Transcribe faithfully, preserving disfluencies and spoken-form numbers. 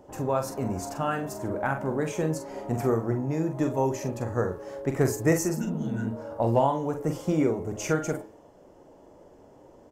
to us in these times through apparitions and through a renewed devotion to her, because this is the woman, along with the healed, the Church of